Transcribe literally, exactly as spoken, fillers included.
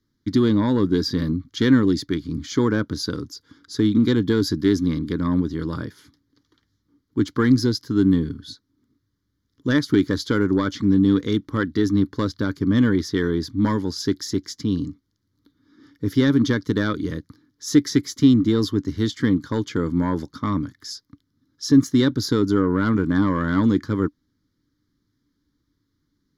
doing all of this in, generally speaking, short episodes, so you can get a dose of Disney and get on with your life. Which brings us to the news. Last week I started watching the new eight-part Disney Plus documentary series, Marvel six sixteen. If you haven't checked it out yet, six sixteen deals with the history and culture of Marvel Comics. Since the episodes are around an hour, I only covered